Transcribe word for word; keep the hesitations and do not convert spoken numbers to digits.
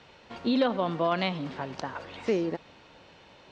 Y los bombones infaltables. Sí.